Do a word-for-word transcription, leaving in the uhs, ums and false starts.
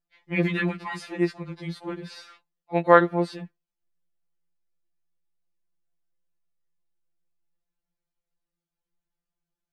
Minha vida é muito mais feliz quando eu tenho escolhas. Concordo com você.